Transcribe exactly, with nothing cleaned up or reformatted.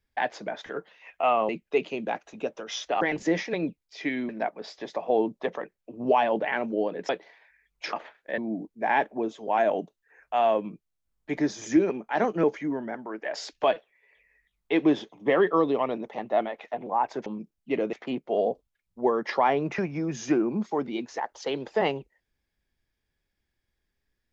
that semester. Uh, they, they came back to get their stuff. Transitioning to, and that was just a whole different wild animal, and it's like tough, and that was wild. Um, because Zoom, I don't know if you remember this, but it was very early on in the pandemic, and lots of them, you know, the people were trying to use Zoom for the exact same thing.